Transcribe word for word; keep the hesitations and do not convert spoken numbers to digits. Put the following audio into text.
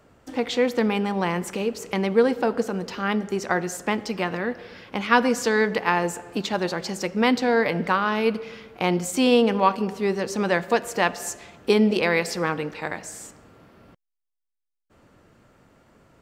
Pictures, they're mainly landscapes, and they really focus on the time that these artists spent together and how they served as each other's artistic mentor and guide, and seeing and walking through the, some of their footsteps in the area surrounding Paris.